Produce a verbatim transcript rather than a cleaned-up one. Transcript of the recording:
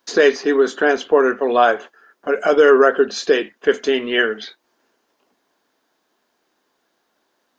states he was transported for life, but other records state fifteen years.